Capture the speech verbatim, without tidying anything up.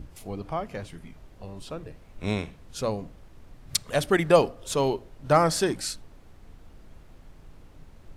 for the podcast review on Sunday. Mm. So that's pretty dope. So Don Six,